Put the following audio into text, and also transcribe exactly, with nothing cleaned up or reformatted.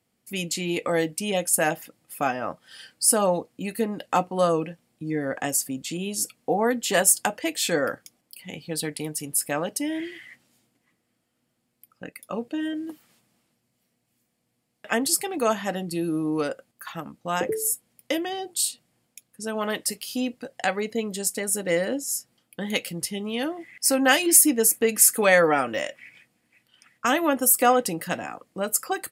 V G or a D X F file. So you can upload your S V Gs or just a picture. Okay, here's our dancing skeleton. Click open. I'm just going to go ahead and do complex image because I want it to keep everything just as it is. I'm going to hit continue. So now you see this big square around it. I want the skeleton cut out. Let's click